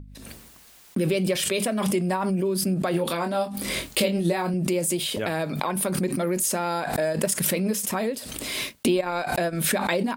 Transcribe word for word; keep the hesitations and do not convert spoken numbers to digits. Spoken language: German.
Wir werden ja später noch den namenlosen Bajoraner kennenlernen, der sich ja. ähm, anfangs mit Maritza äh, das Gefängnis teilt, der ähm, für eine